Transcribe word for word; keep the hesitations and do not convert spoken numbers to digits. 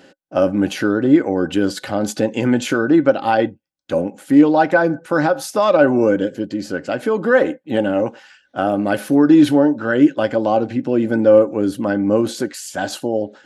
of maturity or just constant immaturity, but I don't feel like I perhaps thought I would at fifty-six. I feel great, you know. Um, my forties weren't great, like a lot of people, even though it was my most successful